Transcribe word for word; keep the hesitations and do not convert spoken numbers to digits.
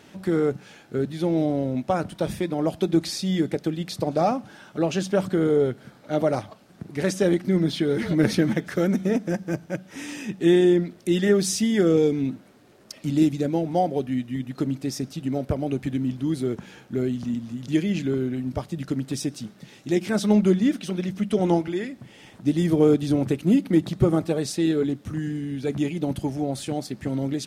Que, euh, disons, pas tout à fait dans l'orthodoxie catholique standard. Alors j'espère que... Ah, voilà. Restez avec nous, monsieur, monsieur McConney. et, et il est aussi... Euh, Il est évidemment membre du, du, du comité SETI, du membre permanent depuis deux mille douze. Le, il, il dirige le, une partie du comité SETI. Il a écrit un certain nombre de livres qui sont des livres plutôt en anglais, des livres, disons, techniques, mais qui peuvent intéresser les plus aguerris d'entre vous en sciences et puis en anglais.